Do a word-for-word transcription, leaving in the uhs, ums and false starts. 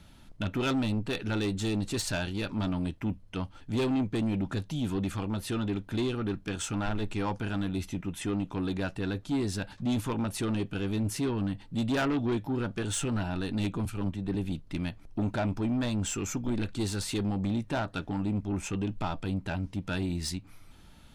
Naturalmente la legge è necessaria, ma non è tutto. Vi è un impegno educativo, di formazione del clero e del personale che opera nelle istituzioni collegate alla Chiesa, di informazione e prevenzione, di dialogo e cura personale nei confronti delle vittime. Un campo immenso su cui la Chiesa si è mobilitata con l'impulso del Papa in tanti paesi.